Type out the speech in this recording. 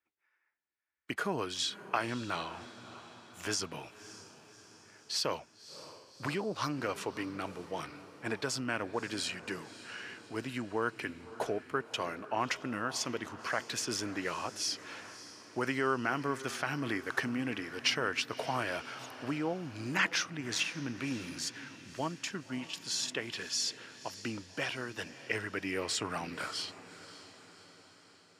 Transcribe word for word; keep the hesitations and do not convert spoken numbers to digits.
Because I am now visible. So, we all hunger for being number one, and it doesn't matter what it is you do. Whether you work in corporate or an entrepreneur, somebody who practices in the arts, whether you're a member of the family, the community, the church, the choir, we all naturally as human beings want to reach the status of being better than everybody else around us.